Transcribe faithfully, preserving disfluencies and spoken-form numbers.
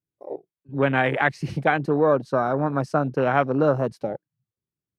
when I actually got into World, so I want my son to have a little head start.